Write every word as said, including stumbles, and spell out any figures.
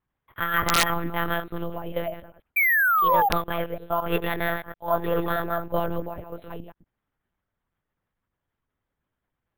आधारमा सुरु भइरहेछ किन तपाईले सबैजना हजुरआमा गर्नुभयो छैन